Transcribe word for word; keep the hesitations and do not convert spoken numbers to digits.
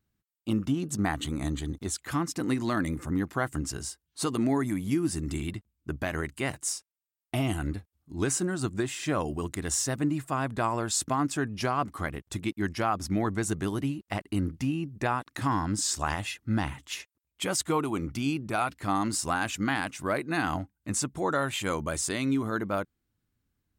Indeed's matching engine is constantly learning from your preferences, so the more you use Indeed, the better it gets. And listeners of this show will get a seventy-five dollars sponsored job credit to get your jobs more visibility at Indeed.com slash match. Just go to Indeed.com slash match right now and support our show by saying you heard about